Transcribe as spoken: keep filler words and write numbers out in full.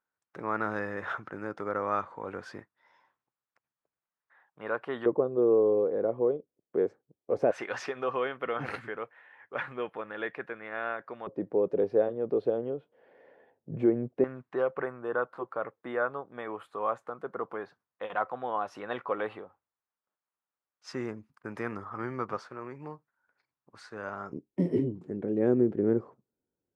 Tengo ganas de aprender a tocar bajo o algo así. Mira que yo cuando era joven, pues, o sea, sigo siendo joven, pero me refiero cuando ponele que tenía como tipo trece años, doce años, yo intenté aprender a tocar piano, me gustó bastante, pero pues era como así en el colegio. Sí, te entiendo. A mí me pasó lo mismo. O sea, en realidad mi primer